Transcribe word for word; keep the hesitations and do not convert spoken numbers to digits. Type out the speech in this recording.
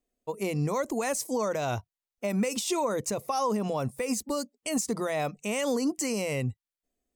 in Northwest Florida. And make sure to follow him on Facebook, Instagram, and LinkedIn.